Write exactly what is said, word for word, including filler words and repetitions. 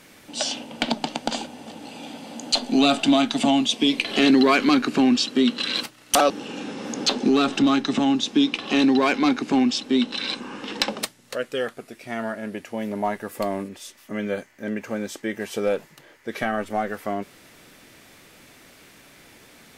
Left microphone speak and right microphone speak. Uh, left microphone speak and right microphone speak. Right there, put the camera in between the microphones. I mean, the in between the speakers, so that the camera's microphone.